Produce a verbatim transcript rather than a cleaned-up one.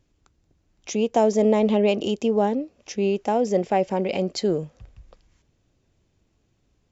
three thousand nine hundred and eighty one three thousand five hundred and two